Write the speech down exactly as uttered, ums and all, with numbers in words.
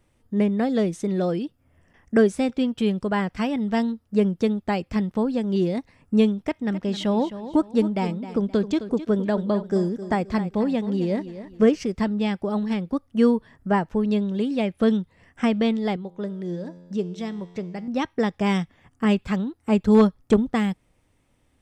nên nói lời xin lỗi. Đội xe tuyên truyền của bà Thái Anh Văn dừng chân tại thành phố Gia Nghĩa, nhưng cách năm cây số, Quốc dân đảng cũng tổ chức cuộc vận động bầu cử tại thành phố Gia Nghĩa với sự tham gia của ông Hàn Quốc Du và phu nhân Lý Giai Phân. Hai bên lại một lần nữa diễn ra một trận đánh giáp la cà, ai thắng ai thua chúng ta